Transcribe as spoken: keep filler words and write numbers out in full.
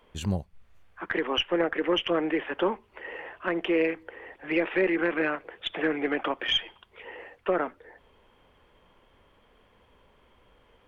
Ακριβώς, που είναι ακριβώς το αντίθετο, αν και διαφέρει βέβαια στην αντιμετώπιση. Τώρα,